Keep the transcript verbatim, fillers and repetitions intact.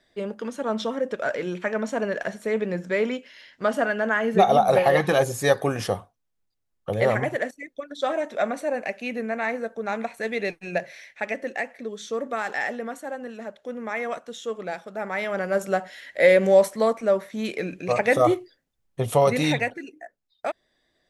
يعني ممكن مثلا شهر تبقى الحاجة مثلا الأساسية بالنسبة لي، مثلا إن أنا عايزة لا لا، أجيب الحاجات الاساسيه كل شهر، خلينا الحاجات نقول. الأساسية كل شهر. هتبقى مثلا أكيد إن أنا عايزة أكون عاملة حسابي للحاجات الأكل والشرب على الأقل، مثلا اللي هتكون معايا وقت الشغل هاخدها معايا وأنا نازلة. آه، مواصلات لو في ال- صح الحاجات صح. دي. دي الفواتير. الحاجات